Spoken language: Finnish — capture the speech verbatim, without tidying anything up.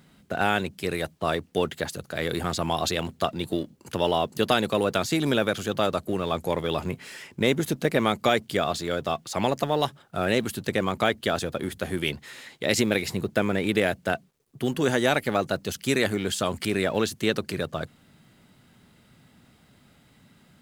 äänikirjat tai podcast, jotka ei ole ihan sama asia, mutta niin kuin tavallaan jotain, joka luetaan silmillä versus jotain, jota kuunnellaan korvilla, niin ne ei pysty tekemään kaikkia asioita samalla tavalla. Ne ei pysty tekemään kaikkia asioita yhtä hyvin. Ja esimerkiksi niin kuin tämmöinen idea, että tuntuu ihan järkevältä, että jos kirjahyllyssä on kirja, olisi tietokirja tai